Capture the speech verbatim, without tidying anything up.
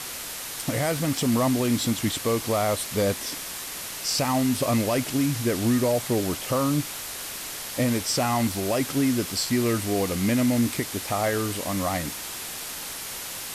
There has been some rumbling since we spoke last that sounds unlikely that Rudolph will return, and it sounds likely that the Steelers will at a minimum kick the tires on Ryan